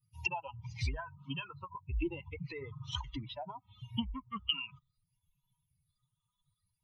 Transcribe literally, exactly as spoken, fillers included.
Entraron. Mirá, mirá los ojos que tiene este, este villano.